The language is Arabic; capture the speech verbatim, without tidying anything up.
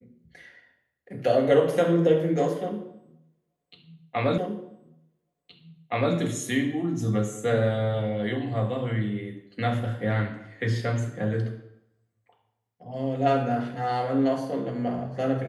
انت جربت تعمل دايفنج اصلا؟ عملت اصلا. عملت في الثري بولز، بس آه، يومها ظهري اتنفخ يعني. الشمس كلته. اه لا، ده احنا عملنا اصلا لما طلعنا في